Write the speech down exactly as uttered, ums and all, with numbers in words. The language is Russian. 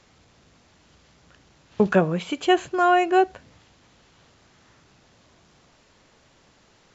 У кого сейчас Новый год?